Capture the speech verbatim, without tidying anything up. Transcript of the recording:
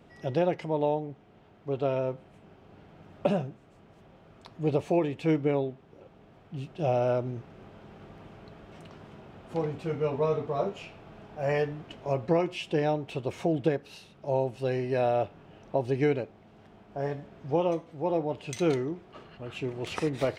And then I come along with a with a forty-two mil um, forty-two mil rotor broach, and I broached down to the full depth of the uh, of the unit. And what I what I want to do, actually we'll swing back